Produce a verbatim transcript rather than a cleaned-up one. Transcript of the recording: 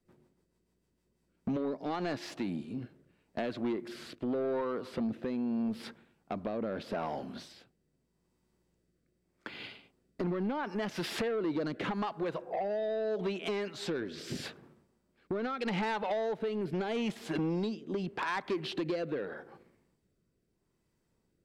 more honesty as we explore some things about ourselves. And we're not necessarily going to come up with all the answers. We're not going to have all things nice and neatly packaged together.